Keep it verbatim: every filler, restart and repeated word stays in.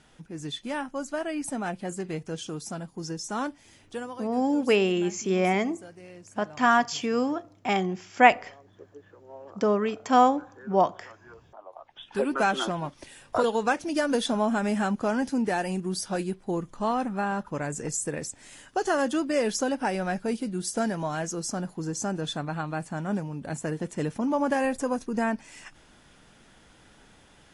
پزشکی اهواز و رئیس مرکز بهداشت استان خوزستان جناب آقای دکتر وی سین تاچو and Frank Dorito Walk. درود بر شما. خدا قوت میگم به شما همه همکارانتون در این روزهای پرکار و پر از استرس. با توجه به ارسال پیامک‌هایی که دوستان ما از استان خوزستان داشتن و هموطنانمون از طریق تلفن با ما در ارتباط بودن،